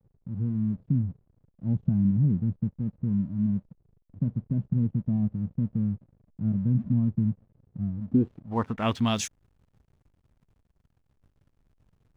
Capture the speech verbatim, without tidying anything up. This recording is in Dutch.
Bijvoorbeeld als zijn, hey, dit is de platform en met vette testresultaten, vette uh, benchmarking. Uh, dus wordt het automatisch